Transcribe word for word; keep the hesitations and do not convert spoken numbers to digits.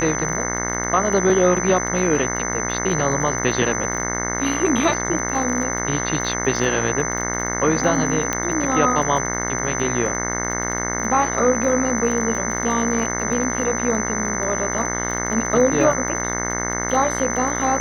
sevdiğimden. Bana da böyle örgü yapmayı öğreteyim demişti. İnanılmaz beceremedim. Gerçekten mi? Hiç hiç beceremedim. O yüzden hani bir tık ya. yapamam gibime geliyor. Ben örgü örmeye bayılırım. Yani benim terapi yöntemim bu arada. Hani örgü örmek gerçekten hayat